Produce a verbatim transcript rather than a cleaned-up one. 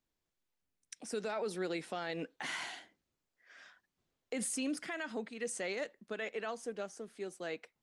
So that was really fun. It seems kind of hokey to say it, but it also also feels like